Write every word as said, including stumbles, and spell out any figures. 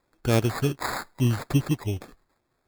Data sets is difficult.